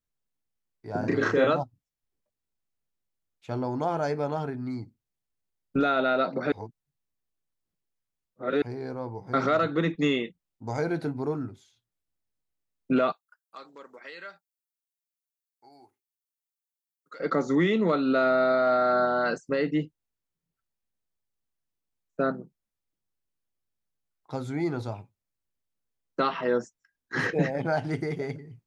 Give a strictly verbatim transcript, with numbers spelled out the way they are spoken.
اديك يعني عشان اختيارات. نهر. عشان لو نهر هيبقى نهر النيل. لا لا لا، بحيرة. بحيرة. بحيرة بحيرة اخيرك بين اتنين. بحيرة البرولوس. لا. اكبر بحيرة. قول. ك- قزوين ولا اسمها ايه دي؟ استنى. قزوين يا صاحبي. صح يا اسطى. عيب عليك.